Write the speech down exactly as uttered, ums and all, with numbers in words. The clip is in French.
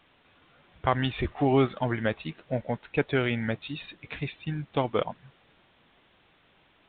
Parmi ses coureuses emblématiques, on compte Katherine Mattis et Christine Thorburn.